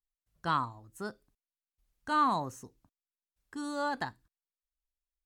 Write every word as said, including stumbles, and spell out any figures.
稿子，告诉，疙瘩。